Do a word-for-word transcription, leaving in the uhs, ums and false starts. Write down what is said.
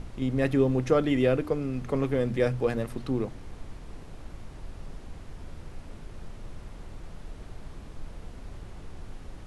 y me ayudó mucho a lidiar con, con lo que vendría después en el futuro.